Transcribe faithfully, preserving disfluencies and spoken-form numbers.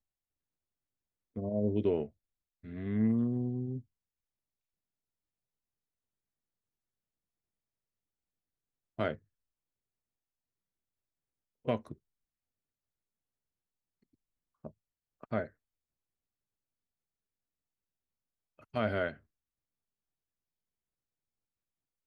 なるほど。うーん。はい。ワーク。ははい。はいはい。